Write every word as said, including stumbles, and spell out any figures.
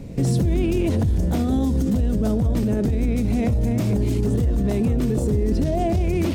It's free, oh, where I wanna be, is living in the city.